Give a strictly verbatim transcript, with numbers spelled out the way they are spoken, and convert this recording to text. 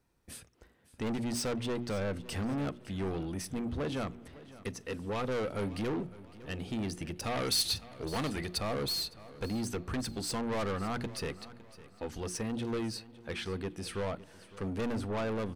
The interview subject I have coming up for your listening pleasure. It's Eduardo O'Gill, and he is the guitarist, or one of the guitarists, but he's the principal songwriter and architect of Los Angeles, actually I'll get this right, from Venezuela,